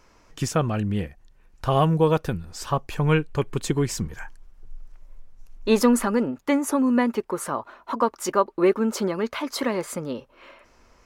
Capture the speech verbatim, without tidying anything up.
기사 말미에 다음과 같은 사평을 덧붙이고 있습니다. 이중성은 뜬 소문만 듣고서 허겁지겁 왜군 진영을 탈출하였으니